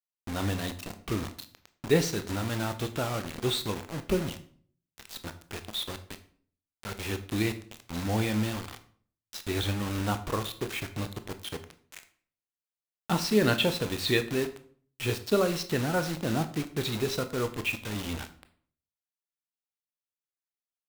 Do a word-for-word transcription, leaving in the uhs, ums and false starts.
znamenající plnost. Deset znamená totálně, doslova, úplně. Jsme opět u svatby. Takže tu je moje milé. Svěřeno naprosto všechno, co potřebuji. Asi je na čase vysvětlit, že zcela jistě narazíte na ty, kteří desatero počítají jinak.